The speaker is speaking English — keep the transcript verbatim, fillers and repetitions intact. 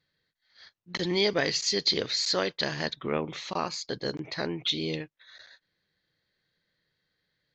The nearby city of Ceuta had grown faster than Tangier.